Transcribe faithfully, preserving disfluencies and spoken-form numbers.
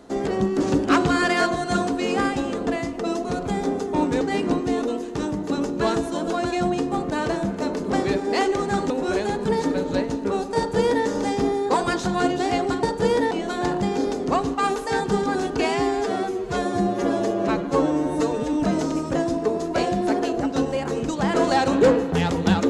Amarelo não vi ainda, o meu tenho medo. Quando foi que eu encontrará? O vermelho não branco estrangeiro, com as cores rematinas, vão passando uma guerra. Uma coisa, um branco, branco, pensa quem tá bandeira do lero, lero, lero, lero.